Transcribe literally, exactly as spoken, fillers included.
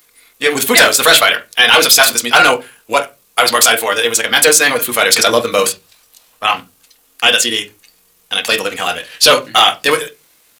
Yeah, with Foo Fighters, the Fresh Fighter, and I was obsessed with this music. I don't know what I was more excited for, that it was like a Mentos thing or the Foo Fighters, because I love them both. Um, I had that C D, and I played the living hell out of it. So, uh, it was,